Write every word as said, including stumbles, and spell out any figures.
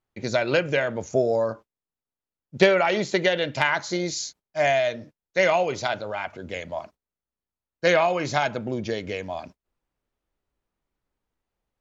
because I lived there before. Dude, I used to get in taxis, and they always had the Raptor game on. They always had the Blue Jay game on.